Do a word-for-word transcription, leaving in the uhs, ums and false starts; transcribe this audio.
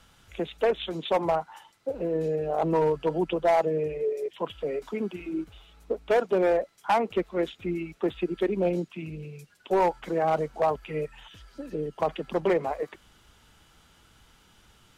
che spesso insomma eh, hanno dovuto dare forfait, quindi perdere anche questi, questi riferimenti può creare qualche, eh, qualche problema.